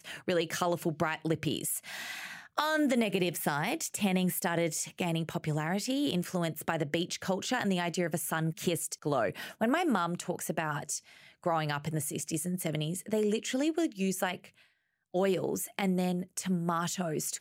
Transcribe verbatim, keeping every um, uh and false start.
really colourful, bright lippies. On the negative side, tanning started gaining popularity, influenced by the beach culture and the idea of a sun-kissed glow. When my mum talks about growing up in the sixties and seventies, they literally would use like oils and then tomatoes to